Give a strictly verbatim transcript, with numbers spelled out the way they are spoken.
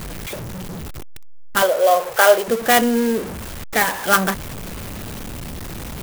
Kalau lokal itu kan Kak, langkah